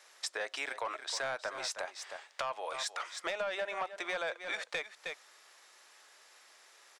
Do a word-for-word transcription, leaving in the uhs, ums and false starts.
ja kirkon säätämistä tavoista. Meillä on, Jani-Matti, vielä yhteen